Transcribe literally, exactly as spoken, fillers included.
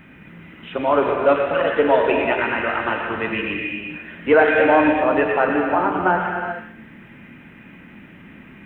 شما رو گفتم فرق ما بین عمل و عمل رو ببینید. یه وقت امام صادق فرمود محمد